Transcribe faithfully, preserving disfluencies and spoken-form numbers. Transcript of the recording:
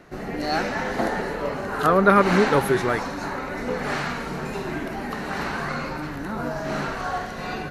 Yeah. I wonder how the meatloaf is like.